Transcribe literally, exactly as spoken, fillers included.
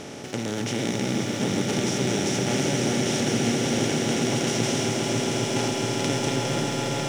emerging.